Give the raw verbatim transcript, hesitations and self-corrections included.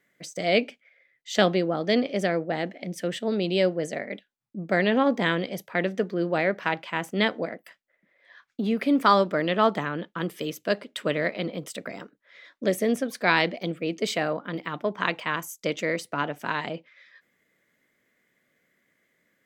Stig, Shelby Weldon is our web and social media wizard. Burn It All Down is part of the Blue Wire Podcast Network. You can follow Burn It All Down on Facebook, Twitter, and Instagram. Listen, subscribe, and rate the show on Apple Podcasts, Stitcher, Spotify,